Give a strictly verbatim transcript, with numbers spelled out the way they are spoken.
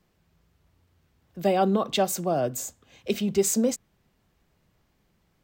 They are not just words. If you dismiss